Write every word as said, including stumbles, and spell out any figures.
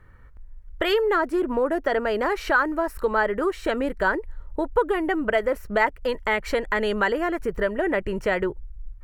ప్రేమ్ నాజీర్ మూడో తరమైన షానవాస్ కుమారుడు Shameer Khan, Uppukandam brothers back in action అనే మలయాళ చిత్రంలో నటించాడు.